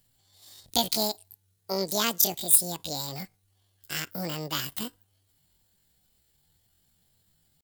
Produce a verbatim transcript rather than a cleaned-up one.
perché un viaggio che sia pieno ha un'andata